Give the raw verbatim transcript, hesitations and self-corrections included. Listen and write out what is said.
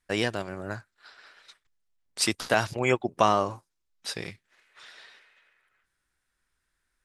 día también, ¿verdad? Si estás muy ocupado, sí.